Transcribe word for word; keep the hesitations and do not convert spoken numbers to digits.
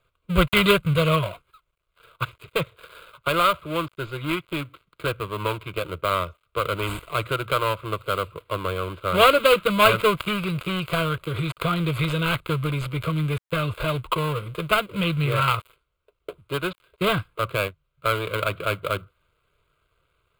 But you didn't at all. I, I laughed once. There's a YouTube clip of a monkey getting a bath, but I mean, I could have gone off and looked that up on my own time. What about the Michael um, Keegan Key character, who's kind of, he's an actor, but he's becoming this self-help guru? That made me yeah. laugh. Did it? Yeah. Okay. I, I, I, I,